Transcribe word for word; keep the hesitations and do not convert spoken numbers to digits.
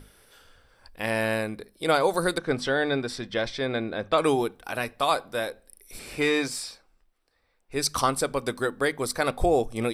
And, you know, I overheard the concern and the suggestion, and I thought it would, and I thought that his his concept of the grip break was kind of cool. You know,